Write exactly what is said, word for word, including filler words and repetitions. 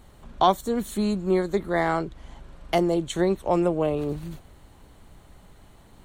often feed near the ground, and they drink on the wing.